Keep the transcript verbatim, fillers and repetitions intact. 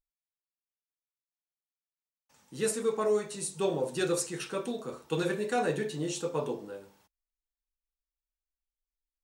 Если вы пороетесь дома в дедовских шкатулках, то наверняка найдете нечто подобное.